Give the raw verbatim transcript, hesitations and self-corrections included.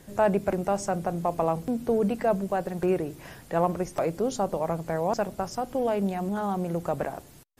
di perlintasan tanpa palang pintu di Kabupaten Kediri. Dalam peristiwa itu, satu orang tewas serta satu lainnya mengalami luka berat.